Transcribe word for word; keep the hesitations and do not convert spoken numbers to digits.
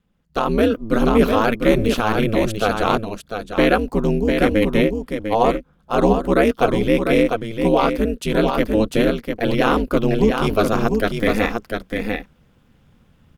تامل برہمویہار کے نشانی نوشتا جات پیرم کڈونگو کے بیٹے اور اروپورائی قبیلے کے کواتھن چیرل کے پوتے الیام کدونگو کی وضاحت کرتے ہیں